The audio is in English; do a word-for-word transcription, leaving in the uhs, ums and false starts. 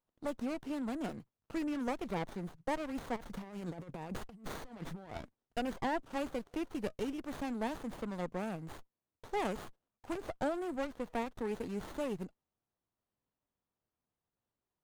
like European linen, premium luggage options, buttery soft Italian leather bags, and so much more. And it's all priced at fifty to eighty percent less than similar brands. Plus, Quince only works with factories that use safe and